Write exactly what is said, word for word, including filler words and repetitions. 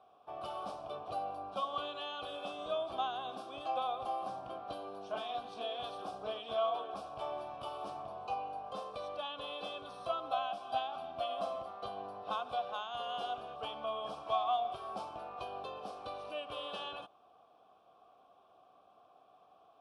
Going out into your mind with the transistor radio. Standing in the sunlight, laughing, hide behind a remote wall. Slipping